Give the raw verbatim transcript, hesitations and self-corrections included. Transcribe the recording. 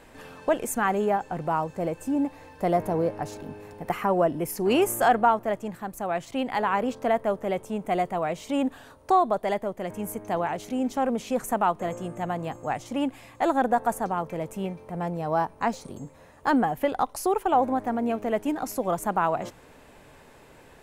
والإسماعيلية أربعة وثلاثين ثلاثة وعشرين. نتحول للسويس أربعة وثلاثين خمسة وعشرين، العريش ثلاثة وثلاثين ثلاثة وعشرين، طابة ثلاثة وثلاثين ستة وعشرين، شرم الشيخ سبعة وثلاثين ثمانية وعشرين، الغردقة سبعة وثلاثين ثمانية وعشرين. أما في الأقصر فالعظمى ثمانية وثلاثين، الصغرى سبعة وعشرين.